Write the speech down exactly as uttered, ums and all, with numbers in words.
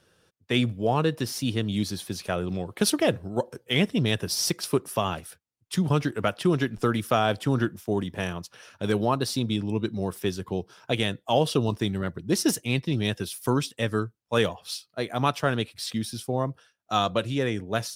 they wanted to see him use his physicality a little more. Because again, Anthony Mantha is six foot five, two hundred, about two thirty-five, two forty pounds. Uh, they wanted to see him be a little bit more physical. Again, also one thing to remember, this is Anthony Mantha's first ever playoffs. I, I'm not trying to make excuses for him, uh, but he had a less